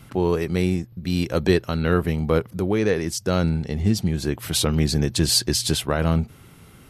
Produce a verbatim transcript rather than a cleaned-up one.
people, it may be a bit unnerving, but the way that it's done in his music, for some reason, it just it's just right on